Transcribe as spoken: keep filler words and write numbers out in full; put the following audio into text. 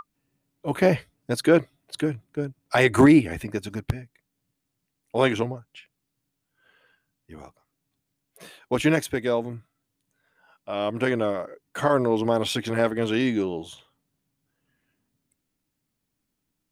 Okay, that's good. That's good. Good. I agree. I think that's a good pick. Well, thank you so much. You're welcome. What's your next pick, Elvin? Uh, I'm taking the Cardinals minus six and a half against the Eagles.